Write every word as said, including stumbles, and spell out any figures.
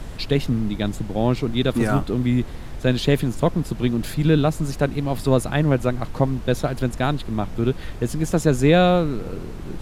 stechen, die ganze Branche, und jeder versucht ja. irgendwie seine Schäfchen ins Trocknen zu bringen, und viele lassen sich dann eben auf sowas ein, weil sie sagen, ach komm, besser als wenn es gar nicht gemacht würde. Deswegen ist das ja sehr